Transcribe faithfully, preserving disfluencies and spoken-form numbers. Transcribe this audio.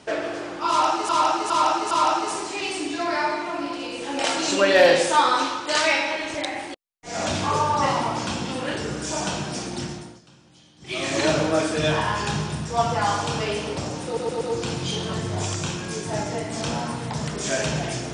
Swear. Song. Don't worry, I'm gonna turn it. Block out the way. Okay.